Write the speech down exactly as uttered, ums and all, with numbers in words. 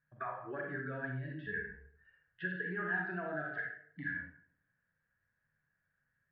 about what you're going into. Just, you don't have to know enough to, you know,